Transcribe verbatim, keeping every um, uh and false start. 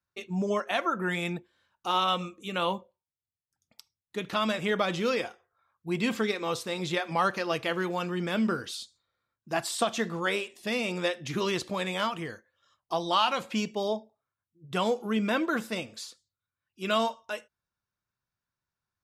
it more evergreen. Um, you know, good comment here by Julia. We do forget most things, yet mark it like everyone remembers. That's such a great thing that Julia's pointing out here. A lot of people don't remember things. You know, I,